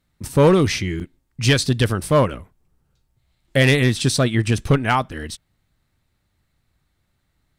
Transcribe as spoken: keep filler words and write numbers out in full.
photo shoot, just a different photo. And it's just like you're just putting it out there. It's